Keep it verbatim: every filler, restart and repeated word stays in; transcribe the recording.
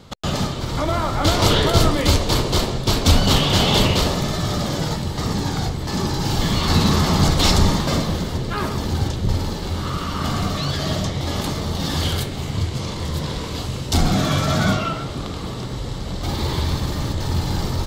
I'm out! I'm out! Cover me!